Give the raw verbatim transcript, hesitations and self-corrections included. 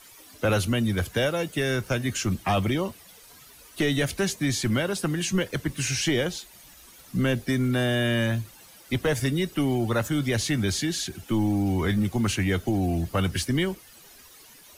περασμένη Δευτέρα και θα λήξουν αύριο. Και για αυτές τις ημέρες θα μιλήσουμε επί της ουσίας με την ε, υπεύθυνη του Γραφείου Διασύνδεσης του Ελληνικού Μεσογειακού Πανεπιστημίου,